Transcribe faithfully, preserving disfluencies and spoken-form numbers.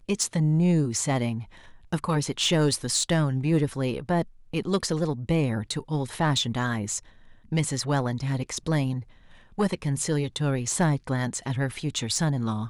It's the new setting. Of course, it shows the stone beautifully, but it looks a little bare to old-fashioned eyes, Missus Welland had explained, with a conciliatory side glance at her future son-in-law.